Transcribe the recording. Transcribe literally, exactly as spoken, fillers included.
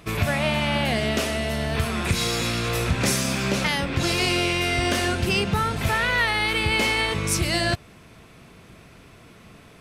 friends. And we'll keep on fighting till